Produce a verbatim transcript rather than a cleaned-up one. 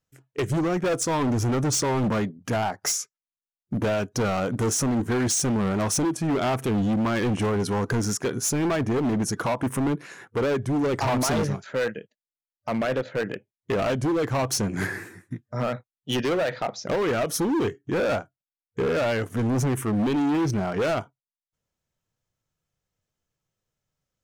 if you like that song, there's another song by Dax that uh, does something very similar, and I'll send it to you after, and you might enjoy it as well, because it's got the same idea. Maybe it's a copy from it, but I do like Hobson. I might have heard it. I might have heard it. Yeah, I do like Hobson. uh-huh. You do like Hobson? Oh, yeah, absolutely. Yeah. Yeah, I've been listening for many years now, yeah.